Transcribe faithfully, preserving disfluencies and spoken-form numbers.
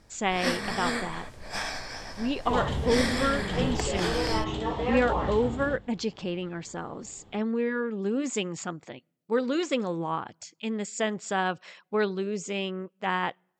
say about that. We are over-consuming. We are over-educating ourselves, and we're losing something. We're losing a lot in the sense of we're losing that